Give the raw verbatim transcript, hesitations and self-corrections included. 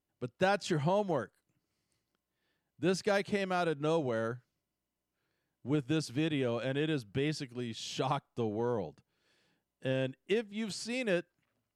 But that's your homework. This guy came out of nowhere with this video, and it has basically shocked the world. And if you've seen it,